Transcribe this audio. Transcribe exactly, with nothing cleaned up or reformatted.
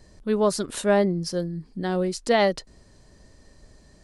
We wasn't friends, and now he's dead.